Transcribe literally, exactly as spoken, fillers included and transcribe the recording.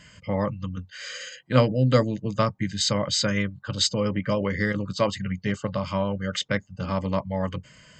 part in them. And you know, I wonder will, will that be the sort of same kind of style we go with here? Look, it's obviously going to be different at home. We're expected to have a lot more of them